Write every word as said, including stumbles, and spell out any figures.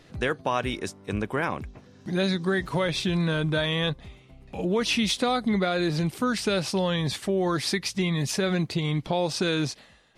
Their body is in the ground. That's a great question, uh, Diane. What she's talking about is in First Thessalonians four, sixteen and seventeen, Paul says,